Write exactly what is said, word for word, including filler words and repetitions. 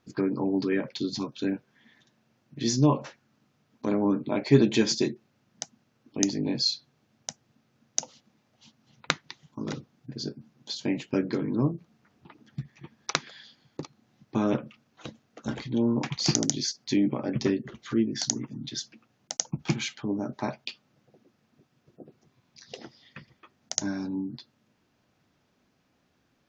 going all the way up to the top there, which is not what I want. I could adjust it by using this, although there's a strange bug going on, but I can also just do what I did previously and just push pull that back, and